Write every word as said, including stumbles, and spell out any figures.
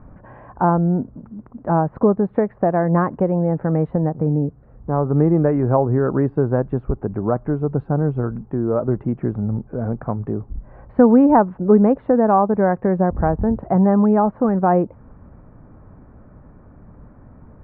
um, uh, school districts that are not getting the information that they need. Now, the meeting that you held here at RISA, is that just with the directors of the centers, or do other teachers and uh, come too? So we have we make sure that all the directors are present, and then we also invite